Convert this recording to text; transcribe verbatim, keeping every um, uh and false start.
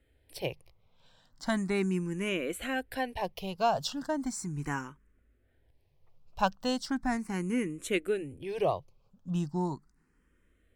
책 전대미문의 사악한 박해가 출간됐습니다. 박대 출판사는 최근 유럽, 미국,